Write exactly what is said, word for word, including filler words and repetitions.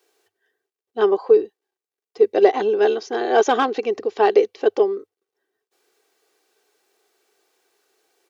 när han var sju. Typ, eller elva eller så här. Alltså han fick inte gå färdigt för att de